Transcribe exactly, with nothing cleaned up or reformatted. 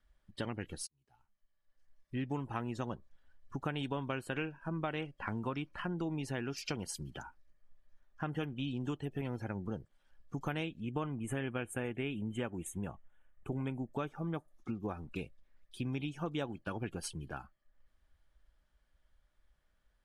입장을 밝혔습니다. 일본 방위성은 북한이 이번 발사를 한 발의 단거리 탄도미사일로 추정했습니다. 한편 미 인도태평양사령부는 북한의 이번 미사일 발사에 대해 인지하고 있으며 동맹국과 협력국들과 함께 긴밀히 협의하고 있다고 밝혔습니다.